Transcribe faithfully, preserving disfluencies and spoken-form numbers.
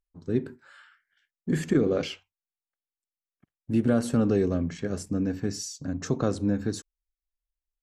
toplayıp üflüyorlar. Vibrasyona dayalan bir şey aslında nefes. Yani çok az bir nefes